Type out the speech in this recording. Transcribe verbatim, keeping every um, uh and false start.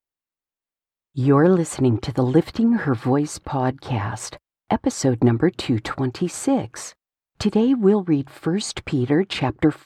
You're listening to the Lifting Her Voice podcast, episode number two twenty-six. Today we'll read First Peter chapter